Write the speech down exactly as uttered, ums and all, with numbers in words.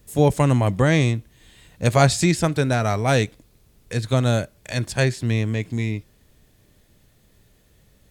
forefront of my brain, if I see something that I like, it's gonna entice me and make me